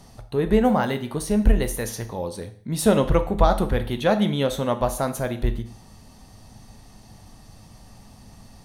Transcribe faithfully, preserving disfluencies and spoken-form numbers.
E bene o male dico sempre le stesse cose. Mi sono preoccupato perché già di mio sono abbastanza ripetitivo.